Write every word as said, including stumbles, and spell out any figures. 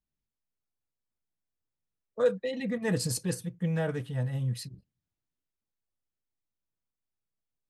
O belli günler için spesifik günlerdeki yani en yüksek.